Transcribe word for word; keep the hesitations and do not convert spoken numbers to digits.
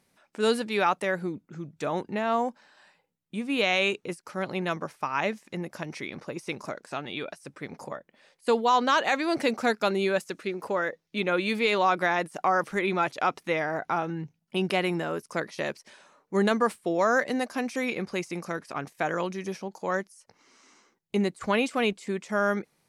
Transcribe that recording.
For those of you out there who, who don't know, U V A is currently number five in the country in placing clerks on the U S Supreme Court. So while not everyone can clerk on the U S Supreme Court, you know, U V A law grads are pretty much up there um, in getting those clerkships. We're number four in the country in placing clerks on federal judicial courts. In the twenty twenty-two term,